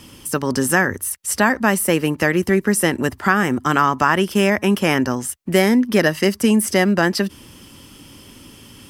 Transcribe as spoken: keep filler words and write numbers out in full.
desserts. Start by saving thirty-three percent with Prime on all body care and candles. Then get a fifteen stem bunch of